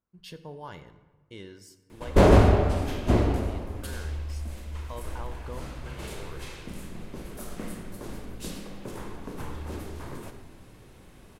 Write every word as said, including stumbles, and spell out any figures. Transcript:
Chipewyan is like the prairies of Algonquian origin.